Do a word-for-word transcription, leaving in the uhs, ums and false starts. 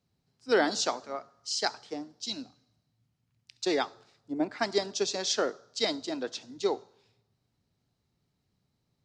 自然晓得夏天近了。这样，你们看见这些事儿渐渐的成就，